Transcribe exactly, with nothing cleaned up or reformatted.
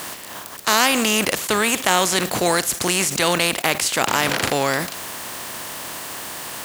I need three thousand quarts. Please donate extra. I'm poor.